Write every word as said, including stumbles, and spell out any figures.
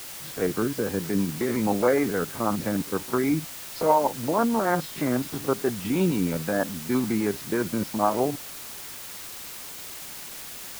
Newspapers that had been giving away their content for free saw one last chance to put the genie of that dubious business model